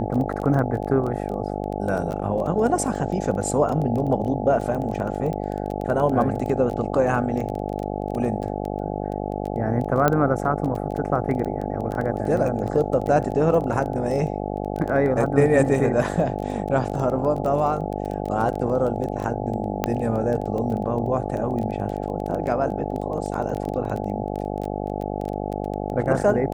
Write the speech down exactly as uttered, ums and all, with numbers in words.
انت ممكن تكون هببت له وشه اصلا. لا لا هو هو نصحه خفيفه، بس هو قام من النوم مخضوض بقى فاهم ومش عارف ايه، فانا اول ما عملت كده تلقائي هعمل ايه؟ قول انت. يعني انت بعد ما لسعته المفروض تطلع تجري، يعني اول حاجه قلت لك الخطه بتاعتي تهرب لحد ما ايه ايوه لحد الدنيا تهدى. رحت هربان طبعا وقعدت بره البيت لحد الدنيا ما بدات تضلم بقى وجعت قوي مش عارف، قلت هرجع بقى البيت وخلاص على قد فوطه لحد يموت. رجعت لقيت